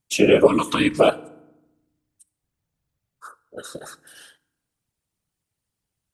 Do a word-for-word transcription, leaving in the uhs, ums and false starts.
شرير ولا طيب بقى؟